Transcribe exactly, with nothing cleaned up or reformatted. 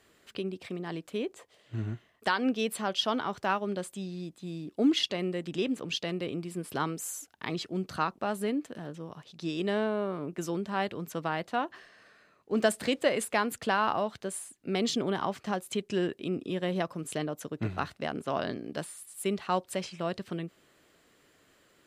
gegen die Kriminalität. Mhm. Dann geht es halt schon auch darum, dass die, die Umstände, die Lebensumstände in diesen Slums eigentlich untragbar sind. Also Hygiene, Gesundheit und so weiter. Und das Dritte ist ganz klar auch, dass Menschen ohne Aufenthaltstitel in ihre Herkunftsländer zurückgebracht mhm. werden sollen. Das sind hauptsächlich Leute von den